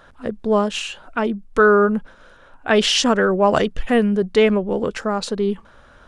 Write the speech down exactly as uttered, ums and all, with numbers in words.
I blush, I burn, I shudder while I pen the damnable atrocity.